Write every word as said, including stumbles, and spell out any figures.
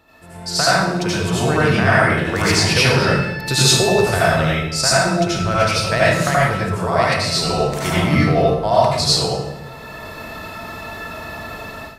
Sam Walton was already married and raising children. To support the family, Sam Walton purchased the Ben Franklin Variety Store in Newport, Arkansas.